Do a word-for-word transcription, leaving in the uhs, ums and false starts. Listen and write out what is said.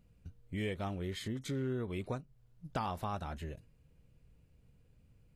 岳刚为时之为官，大发达之人。